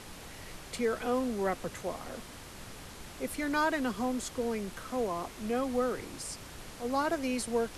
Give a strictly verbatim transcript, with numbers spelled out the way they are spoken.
to your own repertoire. If you're not in a homeschooling co-op, no worries. A lot of these work